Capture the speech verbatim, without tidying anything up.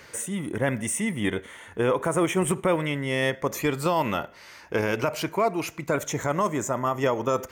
Remdesivir okazały się zupełnie niepotwierdzone. Dla przykładu szpital w Ciechanowie zamawiał